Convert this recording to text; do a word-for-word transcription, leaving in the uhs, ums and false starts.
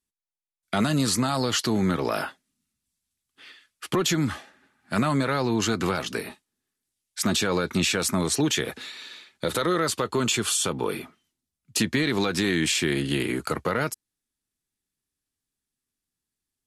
Она не знала, что умерла. Впрочем, она умирала уже дважды. Сначала от несчастного случая, а второй раз покончив с собой. Теперь владеющая ею корпорация